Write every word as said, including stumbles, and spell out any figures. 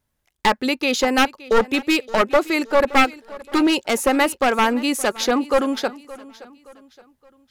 ऍप्लिकेशनाक OTP autofill करपाक तुमी SMS परवानगी सक्षम करूंक शकतात.